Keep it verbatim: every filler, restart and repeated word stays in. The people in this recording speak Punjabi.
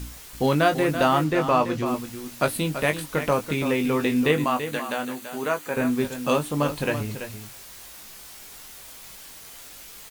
ਉਹਨਾਂ ਦੇ ਦਾਨ ਦੇ ਬਾਵਜੂਦ ਅਸੀਂ ਟੈਕਸ ਕਟੌਤੀ ਲਈ ਲੋੜੀਂਦੇ ਮਾਪਦੰਡਾਂ ਨੂੰ ਪੂਰਾ ਕਰਨ ਵਿੱਚ ਅਸਮਰਥ ਰਹੇ।